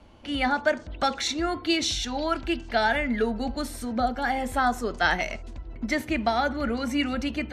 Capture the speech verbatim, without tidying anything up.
कि यहाँ पर पक्षियों के शोर के कारण लोगों को सुबह का एहसास होता है, जिसके बाद वो रोजी रोटी की